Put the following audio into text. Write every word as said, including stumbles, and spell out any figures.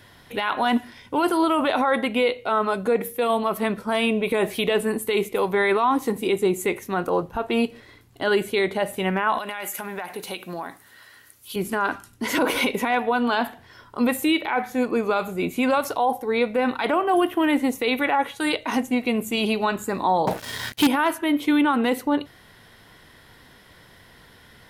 That one, it was a little bit hard to get um, a good film of him playing because he doesn't stay still very long since he is a six month old puppy. Ellie's here testing him out. Oh, now he's coming back to take more. He's not. Okay, so I have one left. Um, but Steve absolutely loves these. He loves all three of them. I don't know which one is his favorite, actually. As you can see, he wants them all. He has been chewing on this one.